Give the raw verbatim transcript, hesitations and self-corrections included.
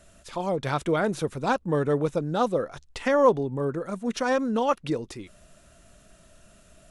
It's hard to have to answer for that murder with another, a terrible murder of which I am not guilty.